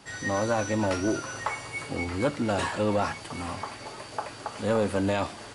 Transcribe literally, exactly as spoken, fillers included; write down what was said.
nó ra cái màu vụ rất là cơ bản cho nó. Đấy là về phần nèo.